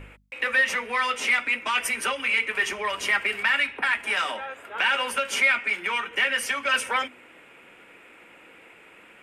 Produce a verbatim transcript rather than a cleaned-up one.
Division World Champion, boxing's only eight Division World Champion, Manny Pacquiao battles the champion, Yordenis Ugas from